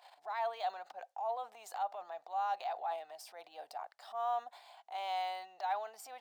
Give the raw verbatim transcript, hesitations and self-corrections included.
Riley. I'm going to put all of these up on my blog at y m s radio dot com, and I want to see what